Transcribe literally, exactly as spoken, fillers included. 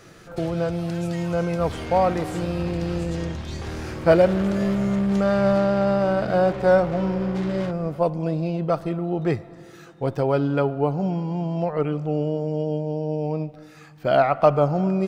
لَنَكُونَنَّ مِنَ الصَّالِحِينَ فَلَمَّا آتَاهُم مِّن فَضْلِهِ بَخِلُوا بِهِ وَتَوَلَّوْا وَهُم مُّعْرِضُونَ فَأَعْقَبَهُمْ